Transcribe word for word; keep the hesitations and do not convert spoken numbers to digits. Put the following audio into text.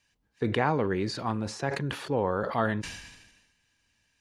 The galleries on the second floor are in